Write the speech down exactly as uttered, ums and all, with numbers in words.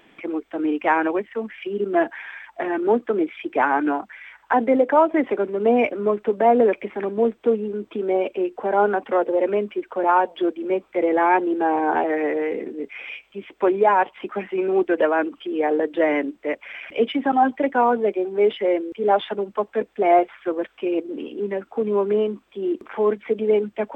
è molto americano, questo è un film eh, molto messicano. Ha delle cose secondo me molto belle perché sono molto intime e Cuarón ha trovato veramente il coraggio di mettere l'anima, eh, di spogliarsi quasi nudo davanti alla gente. E ci sono altre cose che invece ti lasciano un po' perplesso perché in alcuni momenti forse diventa